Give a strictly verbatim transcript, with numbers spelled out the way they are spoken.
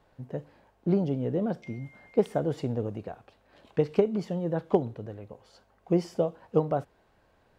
l'ingegnere De Martino, che è stato sindaco di Capri, perché bisogna dar conto delle cose. Questo è un passaggio.